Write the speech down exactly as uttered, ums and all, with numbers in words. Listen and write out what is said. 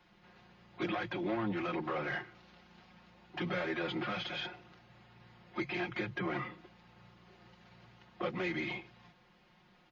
We'd like to warn your little brother. Too bad he doesn't trust us. We can't get to him. But maybe...